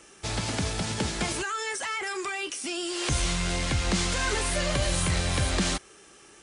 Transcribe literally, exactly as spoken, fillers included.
As long as I don't break these promises.